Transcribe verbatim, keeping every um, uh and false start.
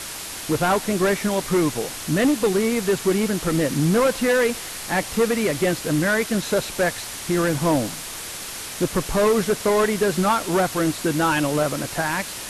without congressional approval. Many believe this would even permit military activity against American suspects here at home. The proposed authority does not reference the nine eleven attacks,